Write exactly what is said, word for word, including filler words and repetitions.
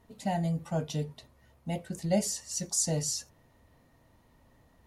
The planning project met with less success.